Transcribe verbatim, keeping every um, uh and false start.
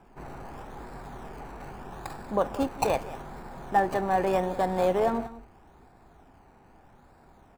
บทที่เจ็ดเราจะมาเรียนกันในเรื่อง